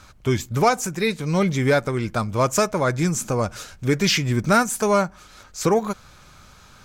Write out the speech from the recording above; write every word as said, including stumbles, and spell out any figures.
То есть двадцать третьего ноль девятого или там двадцатого одиннадцатого две тысячи девятнадцатого срок